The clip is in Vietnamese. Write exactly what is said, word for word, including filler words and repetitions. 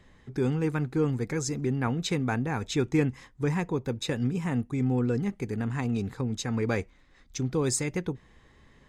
Thủ tướng Lê Văn Cương về các diễn biến nóng trên bán đảo Triều Tiên với hai cuộc tập trận Mỹ-Hàn quy mô lớn nhất kể từ năm hai nghìn không trăm mười bảy. Chúng tôi sẽ tiếp tục